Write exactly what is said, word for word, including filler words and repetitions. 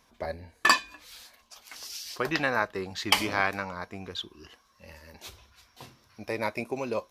pan. Pwede na nating silbihan ng ating gasol. Ayan. Hintayin natin kumulo.